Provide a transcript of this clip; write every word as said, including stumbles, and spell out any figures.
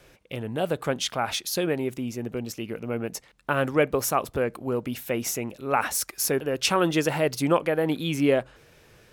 in another crunch clash, so many of these in the Bundesliga at the moment, and Red Bull Salzburg will be facing Lask. So the challenges ahead do not get any easier.